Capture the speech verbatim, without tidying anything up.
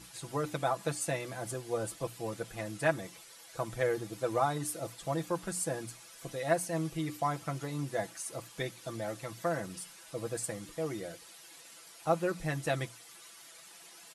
is worth about the same as it was before the pandemic, compared with the rise of twenty-four percent for the S and P five hundred index of big American firms over the same period. Other pandemic